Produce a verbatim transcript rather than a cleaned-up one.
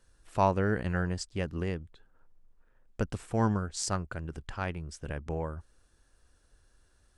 Father and Ernest yet lived, but the former sunk under the tidings that I bore.